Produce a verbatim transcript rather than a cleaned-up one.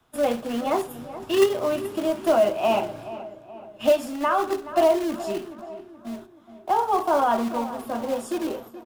letrinhas e o escritor é Reginaldo Prandi. Eu vou falar um pouco sobre este livro.